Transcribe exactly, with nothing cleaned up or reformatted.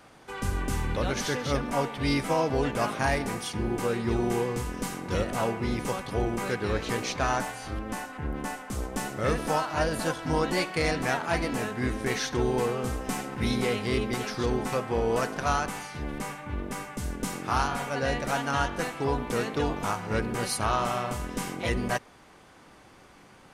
Dat is een oud wiever wohl doch heidens jure Johr, de ou wiever troke durch den Stadt. Bevor all sich mo de Kerl mehr eigene Büffe stohr, wie je hebing schlofe wo er trat. Haarle Granate kommt do a hönnes Haar, en